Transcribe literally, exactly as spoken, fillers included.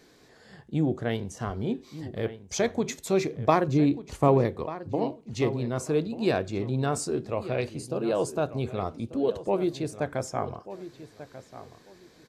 i Ukraińcami, przekuć w coś bardziej trwałego, bo dzieli nas religia, dzieli nas trochę historia ostatnich lat. I tu odpowiedź jest taka sama.